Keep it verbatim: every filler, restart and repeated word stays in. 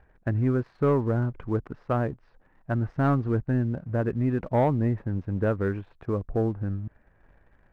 And he was so rapt with the sights and the sounds within that it needed all Nathan's endeavours to uphold him.